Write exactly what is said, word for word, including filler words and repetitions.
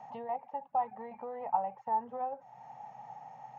Directed by Grigory Alexandrov.